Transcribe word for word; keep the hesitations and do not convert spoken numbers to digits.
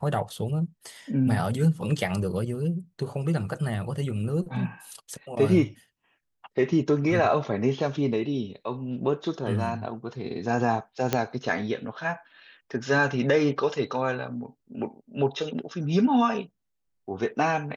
hối độc xuống á, Ừ. mà ở dưới vẫn chặn được ở dưới. Tôi không biết làm cách nào có thể dùng nước. À, Xong thế rồi. thì thế thì tôi nghĩ Ừ. là ông phải nên xem phim đấy đi, ông bớt chút thời gian, Ừ. ông có thể ra rạp, ra rạp cái trải nghiệm nó khác. Thực ra thì đây có thể coi là một một một trong những bộ phim hiếm hoi của Việt Nam.